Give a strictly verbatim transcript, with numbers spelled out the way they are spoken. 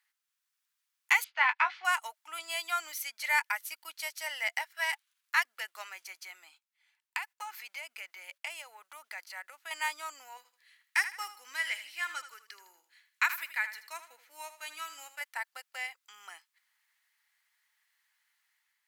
Esther Afua Oklu nye nyɔnu si dzra atikutsetse le eƒe agbe gɔmedzedze me. Ekpɔ viɖe geɖe eye wòɖo gadzraɖoƒe na nyɔnuwo. Ekpɔ gome le xixia me godoo. Afrika dukɔ ƒoƒuwo ƒe nyɔnuwo ƒe takpekpe me.